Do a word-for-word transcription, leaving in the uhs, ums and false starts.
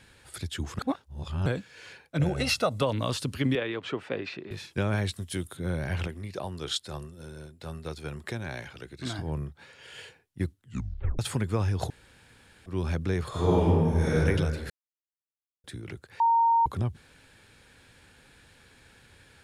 Frits Hoeven. Okay. En hoe uh, is dat dan als de premier op zo'n feestje is? Nou, hij is natuurlijk uh, eigenlijk niet anders dan, uh, dan dat we hem kennen eigenlijk. Het is nee. gewoon... Je, dat vond ik wel heel goed. Ik bedoel, hij bleef gewoon uh, relatief natuurlijk knap.